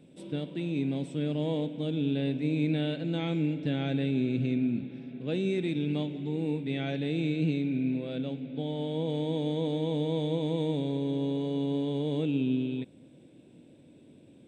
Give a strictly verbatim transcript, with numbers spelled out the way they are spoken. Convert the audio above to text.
مستقيم صراط الذين أنعمت عليهم غير المغضوب عليهم ولا الضالين.